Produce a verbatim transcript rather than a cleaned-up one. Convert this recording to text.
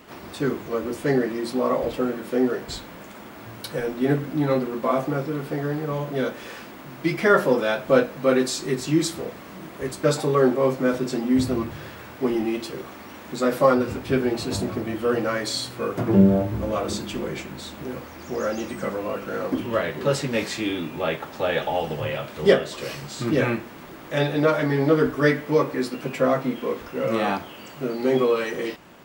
too. Like with fingering, you use a lot of alternative fingerings. And you know, you know the Rabath method of fingering at all? Yeah. Be careful of that, but but it's it's useful. It's best to learn both methods and use them when you need to, because I find that the pivoting system can be very nice for a lot of situations, you know, where I need to cover a lot of ground. Right. Plus, he makes you like play all the way up the yeah. low strings. Mm-hmm. Yeah. And, and I mean, another great book is the Petrocchi book. Uh, yeah. The Mengele